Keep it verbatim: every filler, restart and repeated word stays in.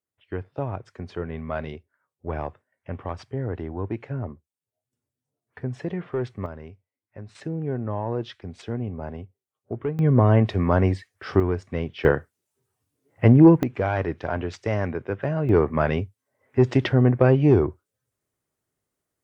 your thoughts concerning money, wealth, and prosperity will become. Consider first money, and soon your knowledge concerning money will bring your mind to money's truest nature, and you will be guided to understand that the value of money is determined by you.